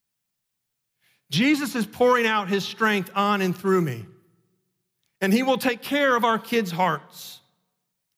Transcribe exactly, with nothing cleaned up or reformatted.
Jesus is pouring out his strength on and through me, and he will take care of our kids' hearts.